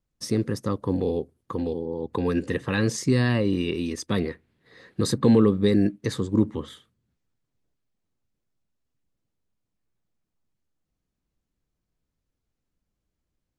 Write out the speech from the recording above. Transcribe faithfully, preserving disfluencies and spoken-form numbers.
Siempre he estado como, como, como entre Francia y, y España. No sé cómo lo ven esos grupos.